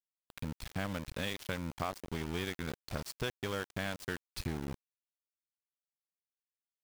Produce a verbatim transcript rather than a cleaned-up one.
contamination, possibly leading to testicular cancer, to